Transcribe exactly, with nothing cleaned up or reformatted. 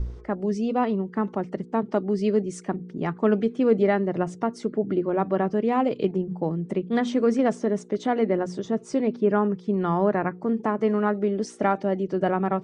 abusiva in un campo altrettanto abusivo di Scampia, con l'obiettivo di renderla spazio pubblico laboratoriale ed incontri. Nasce così la storia speciale dell'associazione Chi Rom Chi No, ora raccontata in un albo illustrato edito dalla Marotta